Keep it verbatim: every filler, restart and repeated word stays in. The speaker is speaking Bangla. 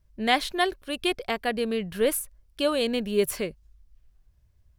ন্যাশনাল ক্রিকেট অ্যাকাডেমির ড্রেস কেউ এনে দিয়েছে।